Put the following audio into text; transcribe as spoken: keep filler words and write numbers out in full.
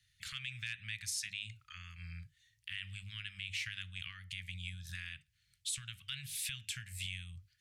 becoming that mega city, um, and we want to make sure that we are giving you that sort of unfiltered view